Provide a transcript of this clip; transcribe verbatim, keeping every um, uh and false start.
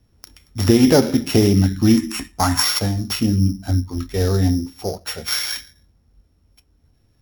Later became a Greek, Byzantine and Bulgarian fortress.